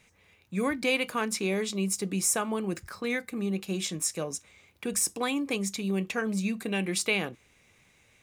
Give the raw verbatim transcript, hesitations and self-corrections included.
Your data concierge needs to be someone with clear communication skills to explain things to you in terms you can understand.